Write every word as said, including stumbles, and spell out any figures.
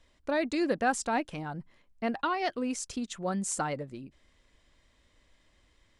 But I do the best I can, and I at least teach one side of you.